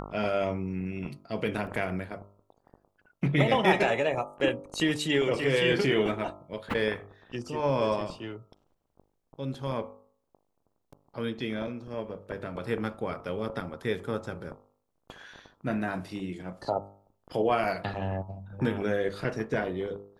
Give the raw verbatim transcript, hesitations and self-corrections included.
เอ่อเอาเป็นทางการไหมครับ ไม่ต้องทางการก็ได้ครับเป็นชิวชิวโอเคชิวชิวชิลนะครับโอเคชิวชิก็วแบบชิวต้นชอบเอาจริงๆแล้วต้นชอบแบบไปต่างประเทศมากกว่าแต่ว่าต่างประเทศก็จะแบบนานๆทีครับๆครับเพราะว่าอ่าหนึ่งเลยค่าใช้จ่ายเยอะ